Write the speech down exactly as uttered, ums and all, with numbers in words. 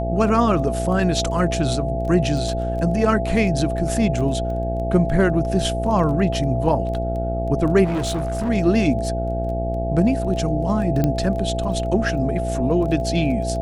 What are the finest arches of bridges and the arcades of cathedrals compared with this far-reaching vault, with a radius of three leagues, beneath which a wide and tempest-tossed ocean may flow at its ease?